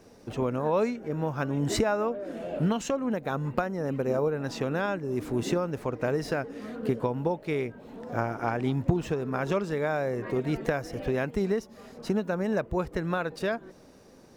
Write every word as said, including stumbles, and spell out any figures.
Bueno, hoy hemos anunciado no solo una campaña de envergadura nacional, de difusión, de fortaleza, que convoque a, al impulso de mayor llegada de turistas estudiantiles, sino también la puesta en marcha